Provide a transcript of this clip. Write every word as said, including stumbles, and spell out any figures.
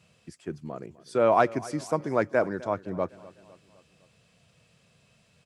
these kids money. So I could see something like that when you're talking about